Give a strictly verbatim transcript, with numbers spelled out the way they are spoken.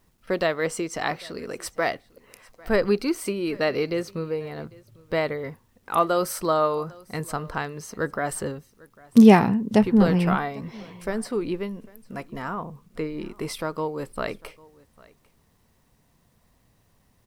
for diversity to actually like spread. But we do see that it is moving in a better, although slow and sometimes regressive. Yeah, definitely. People are trying. Friends who even like now they they struggle with like